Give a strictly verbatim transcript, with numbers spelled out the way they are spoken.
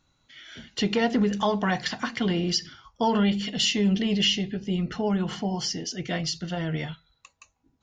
Together with Albrecht Achilles, Ulrich assumed leadership of the imperial forces against Bavaria.